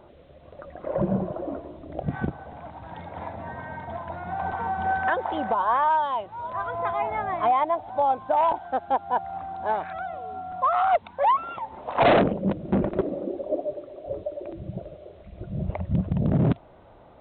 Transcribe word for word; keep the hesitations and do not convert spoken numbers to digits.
Ang tibay! Ako sakay naman. Ayan ang sponsor. Ah.